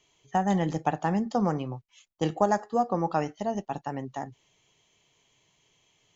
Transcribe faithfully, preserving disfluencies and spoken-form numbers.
en el departamento homónimo, del cual actúa como cabecera departamental.